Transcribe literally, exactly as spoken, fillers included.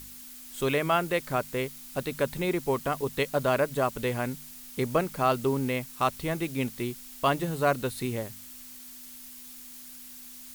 ਸੁਲੇਮਾਨ ਦੇ ਖਾਤੇ ਅਤਿਕਥਨੀ ਰਿਪੋਰਟਾਂ ਉੱਤੇ ਅਧਾਰਤ ਜਾਪਦੇ ਹਨ, ਇਬਨ ਖਾਲਦੂਨ ਨੇ ਹਾਥੀਆਂ ਦੀ ਗਿਣਤੀ ਪੰਜ ਹਜ਼ਾਰ ਦੱਸੀ ਹੈ।